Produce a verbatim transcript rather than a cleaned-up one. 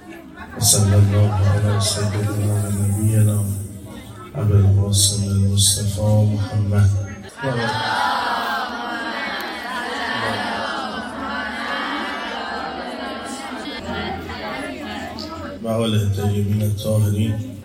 sallallahu ala sayyidina wa nabiyyina Abul Qasim al-Mustafa Muhammad wa ala tayyibin at-tahirin.